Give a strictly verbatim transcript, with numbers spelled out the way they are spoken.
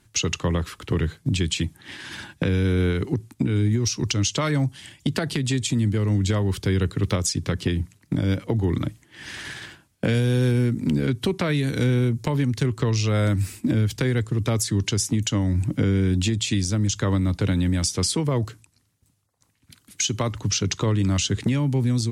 w przedszkolach, w których dzieci już uczęszczają i takie dzieci nie biorą udziału w tej rekrutacji takiej ogólnej. Tutaj powiem tylko, że w tej rekrutacji uczestniczą dzieci zamieszkałe na terenie miasta Suwałk. W przypadku przedszkoli naszych nie obowiązuje